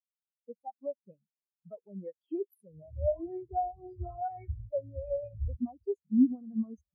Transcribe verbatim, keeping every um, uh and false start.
It's uplifting. But when your kids sing it, it might just be one of the most